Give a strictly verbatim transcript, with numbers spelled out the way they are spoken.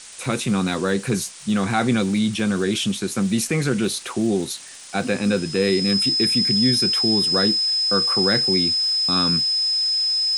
touching on that, right? Because, you know, having a lead generation system, these things are just tools at the end of the day. And if you, if you could use the tools right or correctly, um,